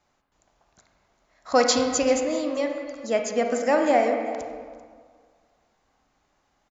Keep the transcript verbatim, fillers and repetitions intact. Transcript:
Очень интересное имя, я тебя поздравляю.